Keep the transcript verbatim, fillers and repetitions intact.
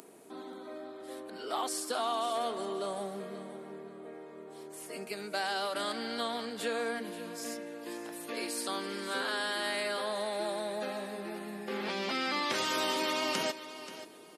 Lost all alone, thinking about unknown journeys I face on my